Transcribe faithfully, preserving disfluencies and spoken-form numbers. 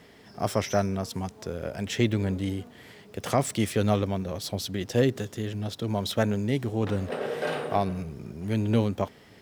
a verstanden ass mat äh, Entschädungen, die getraff gi fir allem an der Sensibilitéit, dat ass du am Sven und Negroden an no ein paar